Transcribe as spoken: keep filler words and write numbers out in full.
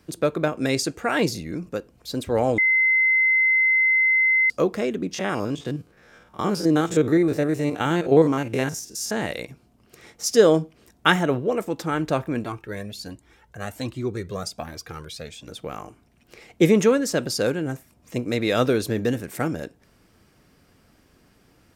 spoke about may surprise you, but since we're all it's okay to be challenged and honestly not to agree with everything I or my guests say. Still, I had a wonderful time talking with Doctor Anderson, and I think you will be blessed by his conversation as well. If you enjoyed this episode, and I think maybe others may benefit from it,